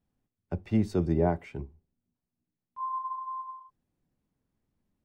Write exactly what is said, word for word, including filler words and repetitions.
a piece of the action.